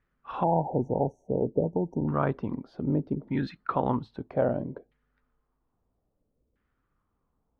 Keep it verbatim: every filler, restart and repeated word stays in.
Hall has also dabbled in writing, submitting music columns to Kerrang!